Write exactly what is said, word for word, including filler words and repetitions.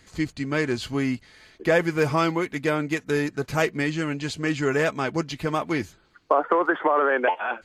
fifty metres. We gave you the homework to go and get the, the tape measure and just measure it out, mate. What did you come up with? Well, I thought this might have been uh,